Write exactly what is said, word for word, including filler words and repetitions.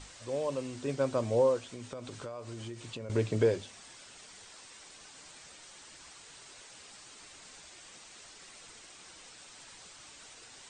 dona, não tem tanta morte, não tem tanto caso do jeito que tinha na Breaking Bad.